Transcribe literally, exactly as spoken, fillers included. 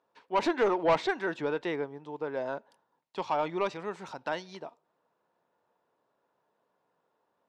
我甚至我甚至觉得这个民族的人，就好像娱乐形式是很单一的。